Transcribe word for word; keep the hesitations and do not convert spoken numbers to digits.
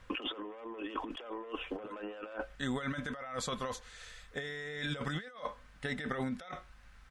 Mucho saludarlos y escucharlos. Buena mañana. Igualmente para nosotros. Eh, lo primero que hay que preguntar,